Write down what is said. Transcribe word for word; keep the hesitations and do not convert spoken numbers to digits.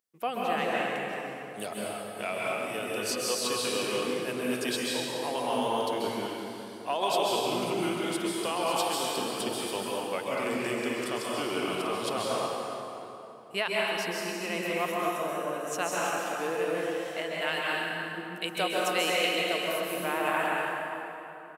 bang zijn. Ja, ja, ja, ja dat, dat zit er wel in. En het is ook allemaal natuurlijk... Alles wat er nu gebeurt is totaal verschillend ten opzichte van waar iedereen denkt dat het gaat gebeuren. Dat is zaterdag. Ja, precies. Iedereen verwacht dat het zaterdag gaat gebeuren. En uh, etappe twee en etappe vier waren